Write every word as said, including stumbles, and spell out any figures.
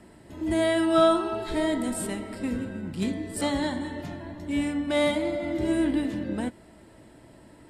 내 원하는 그 길자